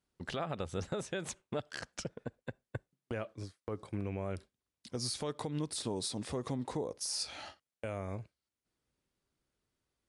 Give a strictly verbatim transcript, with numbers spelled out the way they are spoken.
Klar, dass er das jetzt macht. Ja, das ist vollkommen normal. Es ist vollkommen nutzlos und vollkommen kurz. Ja.